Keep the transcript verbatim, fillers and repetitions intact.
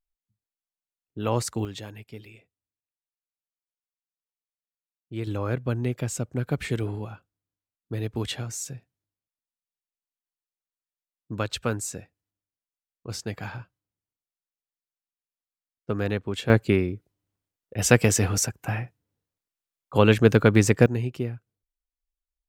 Law school जाने के लिए। ये लॉयर बनने का सपना कब शुरू हुआ? मैंने पूछा उससे। बचपन से, उसने कहा। तो मैंने पूछा कि ऐसा कैसे हो सकता है? कॉलेज में तो कभी जिक्र नहीं किया।